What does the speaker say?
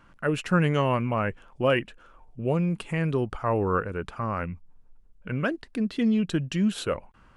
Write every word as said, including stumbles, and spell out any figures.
I was turning on my light one candle power at a time, and meant to continue to do so